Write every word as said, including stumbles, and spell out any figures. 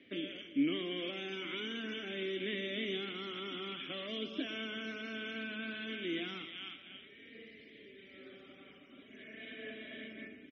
نور عيني يا حسين يا